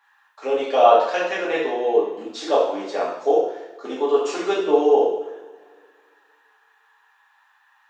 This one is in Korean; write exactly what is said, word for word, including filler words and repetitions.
그러니까 칼퇴근해도 눈치가 보이지 않고 그리고 또 출근도